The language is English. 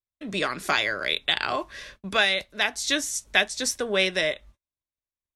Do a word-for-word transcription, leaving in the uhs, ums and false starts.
be on fire right now. But that's just that's just the way that